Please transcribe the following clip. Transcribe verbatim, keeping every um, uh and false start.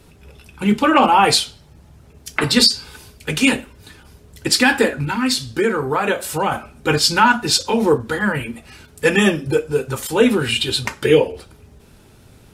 When you put it on ice, it just, again, it's got that nice bitter right up front, but it's not this overbearing. And then the, the, the flavors just build.